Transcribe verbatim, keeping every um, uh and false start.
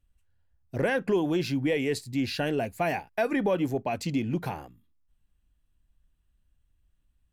Red cloth wey she wear yesterday shine like fire. Everybody for party dey look am.